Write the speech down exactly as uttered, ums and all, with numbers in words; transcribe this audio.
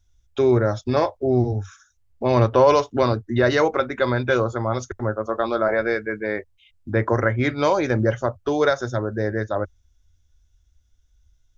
Duras, ¿no? Uf. Bueno, todos los, bueno, ya llevo prácticamente dos semanas que me está tocando el área de, de, de, de corregir, ¿no? Y de enviar facturas, de saber, de, de saber